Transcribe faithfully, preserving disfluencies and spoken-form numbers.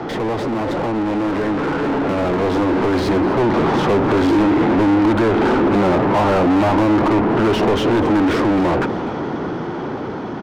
Саласын ачқан менен жайын өзінің президент болды. Сол президент бүгінгі де маған көп үлес қосып еді, мен шумыма.